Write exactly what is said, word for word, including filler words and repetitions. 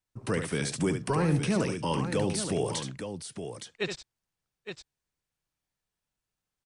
Breakfast with Brian Kelly on Gold Sport. It's it's